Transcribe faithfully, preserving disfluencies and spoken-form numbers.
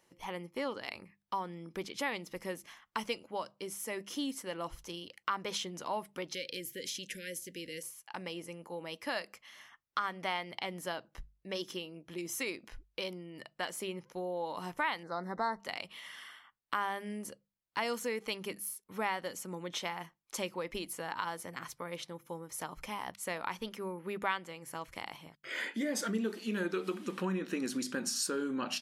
Helen Fielding on Bridget Jones, because I think what is so key to the lofty ambitions of Bridget is that she tries to be this amazing gourmet cook and then ends up making blue soup in that scene for her friends on her birthday. And I also think it's rare that someone would share takeaway pizza as an aspirational form of self-care. So I think you're rebranding self-care here. Yes, I mean, look, you know, the, the, the poignant thing is we spent so much